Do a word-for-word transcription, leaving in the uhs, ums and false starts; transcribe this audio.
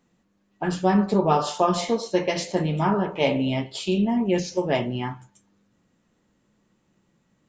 Es van trobar els fòssils d'aquest animal a Kenya, Xina i Eslovènia.